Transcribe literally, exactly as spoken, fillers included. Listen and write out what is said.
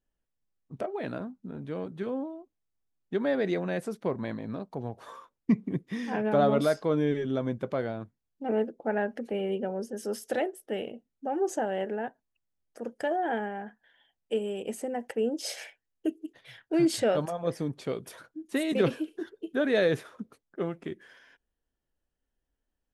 Está buena. Yo, yo, yo me vería una de esas por meme, ¿no? Como para verla Hagamos, con el- la mente apagada. a ver, cuál de, digamos, esos trends de, vamos a verla por cada eh, escena cringe, un shot. Tomamos un shot. Sí, yo, Sí. yo haría eso. Como que